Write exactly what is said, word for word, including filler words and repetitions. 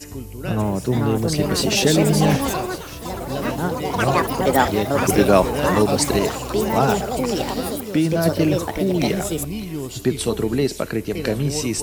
Ну, думаю, мысли посещали меня. Убегал, был быстрее. А, пинатель хуя. пятьсот рублей с покрытием комиссии.